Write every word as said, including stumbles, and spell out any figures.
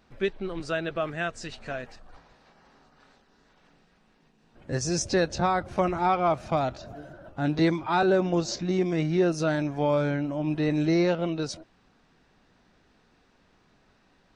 bitten um seine Barmherzigkeit. Es ist der Tag von Arafat, an dem alle Muslime hier sein wollen, um den Lehren des